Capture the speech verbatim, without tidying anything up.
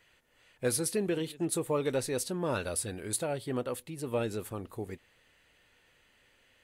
Es ist den Berichten zufolge das erste Mal, dass in Österreich jemand auf diese Weise von Covid